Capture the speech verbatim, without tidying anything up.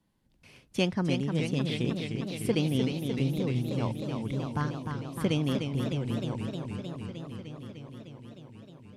健康美丽热线是四零零零六零六五六八四零零零六零六五六。